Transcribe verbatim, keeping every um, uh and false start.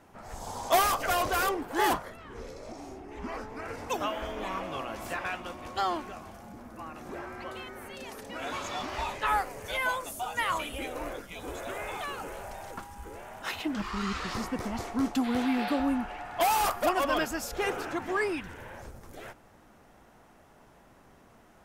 Oh, fell down! Fuck! Oh, I'm gonna die looking. Oh. I can't see it. Oh, you smell you. I cannot believe this is the best route to where we are going. Oh! One of them has escaped to breed.